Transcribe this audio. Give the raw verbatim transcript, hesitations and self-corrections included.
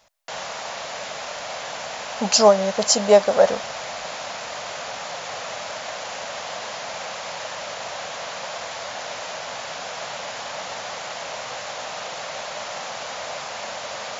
Джонни, это тебе говорю.